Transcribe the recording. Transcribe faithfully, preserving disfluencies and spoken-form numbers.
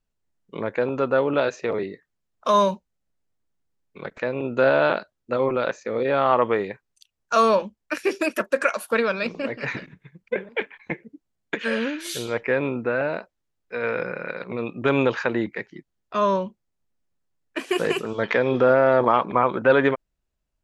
المكان ده دولة آسيوية. اه. المكان ده دولة آسيوية عربية. اه. انت بتقرأ افكاري ولا ايه؟ المكان المكان ده آه، من ضمن الخليج أكيد. اه. طيب المكان ده مع مع الدولة دي